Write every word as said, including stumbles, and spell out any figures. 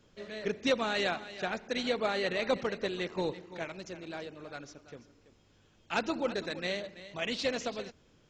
കൃത്യമായ ശാസ്ത്രീയമായ രേഖപ്പെടുത്തലിലേക്കോ കടന്നു ചെന്നില്ല എന്നുള്ളതാണ് സത്യം. അതുകൊണ്ട് തന്നെ മനുഷ്യനെ സംബന്ധിച്ച്